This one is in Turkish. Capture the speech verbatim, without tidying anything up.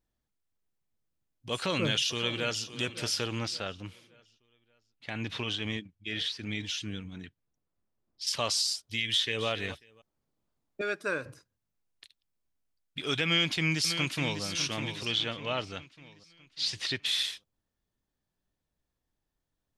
Bakalım ya, Süper. şu ara biraz web tasarımına sardım. Kendi projemi geliştirmeyi düşünüyorum. Hani SAS diye bir şey var ya. Evet, evet. Bir ödeme yönteminde sıkıntım oldu. Hani şu an bir proje var da. Strip